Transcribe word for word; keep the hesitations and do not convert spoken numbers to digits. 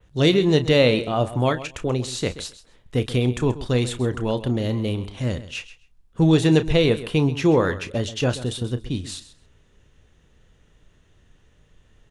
Late in the day of March twenty-sixth, they came to a place where dwelt a man named Hedge, who was in the pay of King George as justice of the peace.